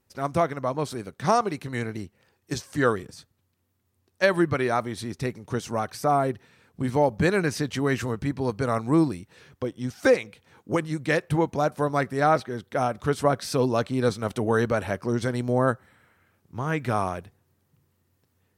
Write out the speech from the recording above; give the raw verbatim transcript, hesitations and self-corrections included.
now I'm talking about mostly the comedy community, is furious. Everybody obviously is taking Chris Rock's side. We've all been in a situation where people have been unruly, but you think when you get to a platform like the Oscars, God, Chris Rock's so lucky he doesn't have to worry about hecklers anymore. My God.